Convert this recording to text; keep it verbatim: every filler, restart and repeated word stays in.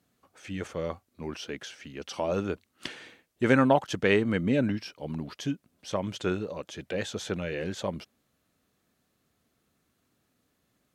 fireogfyrre nul seks fireogtredive. Jeg vender nok tilbage med mere nyt om en uges tid, samme sted, og til da så sender jeg alle sammen